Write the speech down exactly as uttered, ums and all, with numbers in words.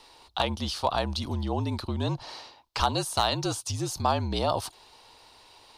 eigentlich vor allem die Union, den Grünen. Kann es sein, dass dieses Mal mehr auf